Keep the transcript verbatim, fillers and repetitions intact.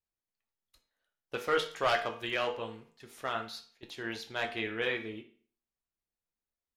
The first track of the album, "To France", features Maggie Reilly.